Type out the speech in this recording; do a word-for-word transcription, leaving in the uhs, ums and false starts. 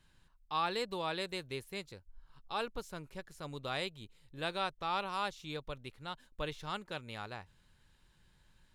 आले-दोआले दे देसें च अल्पसंख्यक समुदायें गी लगातार हाशिये पर दिक्खना परेशान करने आह्‌ला ऐ।